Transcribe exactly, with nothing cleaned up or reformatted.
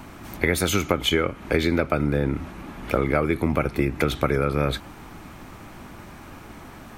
Aquesta suspensió és independent del gaudi compartit dels períodes de descans.